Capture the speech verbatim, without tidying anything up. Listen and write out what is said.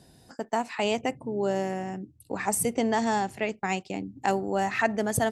خدتها في حياتك و... وحسيت انها فرقت معاك يعني، او حد مثلا